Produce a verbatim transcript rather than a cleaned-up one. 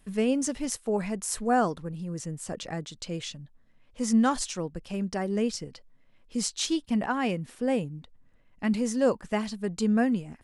Veins of his forehead swelled when he was in such agitation. His nostril became dilated, his cheek and eye inflamed, and his look that of a demoniac.